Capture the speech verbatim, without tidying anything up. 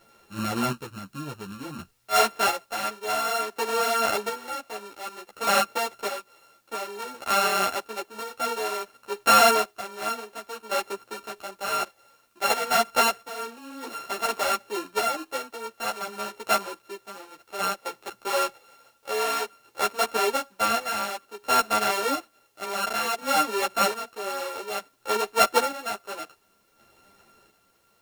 en hablantes nativos del idioma.